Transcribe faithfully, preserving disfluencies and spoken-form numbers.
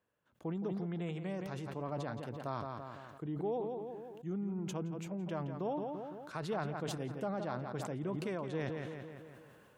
본인도 국민의힘에 다시 돌아가지 않겠다. 그리고 윤 전 총장도 가지 않을 것이다. 입당하지 않을 것이다. 이렇게 어제